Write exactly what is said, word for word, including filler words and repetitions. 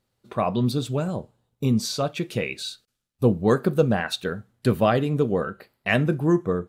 problems as well. In such a case, the work of the master, dividing the work, and the grouper